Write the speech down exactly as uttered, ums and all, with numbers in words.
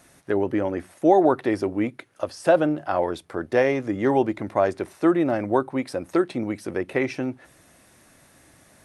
There will be only four workdays a week of seven hours per day. The year will be comprised of thirty-nine work weeks and thirteen weeks of vacation.